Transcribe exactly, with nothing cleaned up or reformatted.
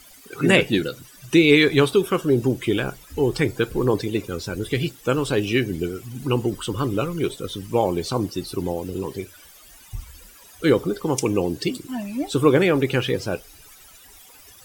Nej, ljudet. Det är, jag stod framför min bokhylla och tänkte på någonting liknande så här. Nu ska jag hitta någon så här jul, någon bok som handlar om just det, alltså vanlig samtidsroman eller någonting. Och jag kunde inte komma på någonting. Nej. Så frågan är om det kanske är så här,